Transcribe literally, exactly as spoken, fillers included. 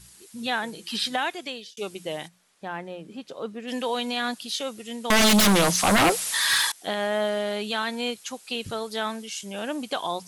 Yani kişiler de değişiyor bir de. Yani hiç öbüründe oynayan kişi öbüründe oynamıyor falan. Ee, yani çok keyif alacağını düşünüyorum. Bir de alt